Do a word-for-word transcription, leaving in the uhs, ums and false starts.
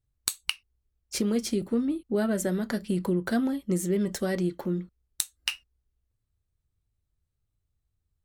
kimwe kikumi wabazamu akakiikuru kamwe niziba emitwaro ikumi.